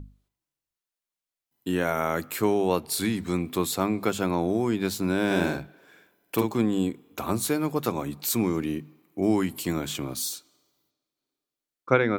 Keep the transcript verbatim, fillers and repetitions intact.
いやー、今日は随分と参加者が多いですね。特に男性の方がいつもより多い気がします。彼が